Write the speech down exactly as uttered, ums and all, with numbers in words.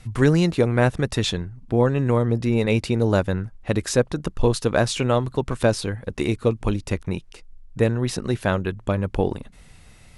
brilliant young mathematician, born in Normandy in eighteen eleven, had accepted the post of astronomical professor at the École Polytechnique, then recently founded by Napoleon.